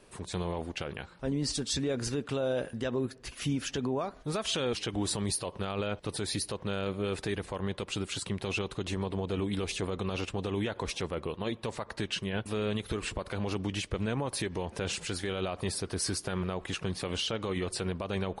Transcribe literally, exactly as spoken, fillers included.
funkcjonował w uczelniach. Panie ministrze, czyli jak zwykle diabeł tkwi w szczegółach? No zawsze szczegóły są istotne, ale to, co jest istotne w tej reformie, to przede wszystkim to, że odchodzimy od modelu ilościowego na rzecz modelu jakościowego. No i to faktycznie w niektórych przypadkach może budzić pewne emocje, bo też przez wiele lat niestety system nauki szkolnictwa wyższego i oceny badań naukowych